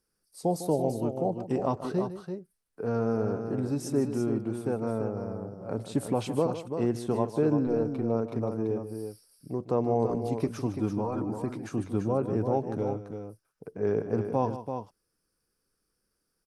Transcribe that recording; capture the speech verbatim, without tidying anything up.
sans s'en rendre compte. Et après, euh, ils essaient de, de faire un, un petit flashback et ils se rappellent euh, qu'elle a- qu'elle avait notamment dit quelque chose de mal ou fait quelque chose de mal. Et donc, euh, euh, elle part